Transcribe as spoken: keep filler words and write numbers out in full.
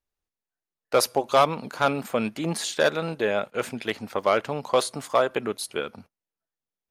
Das Programm kann von Dienststellen der öffentlichen Verwaltung kostenfrei benutzt werden.